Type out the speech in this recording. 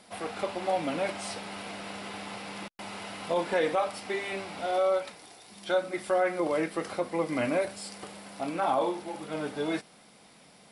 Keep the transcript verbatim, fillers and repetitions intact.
for a couple more minutes. Okay, that's been uh, gently frying away for a couple of minutes, and now what we're going to do is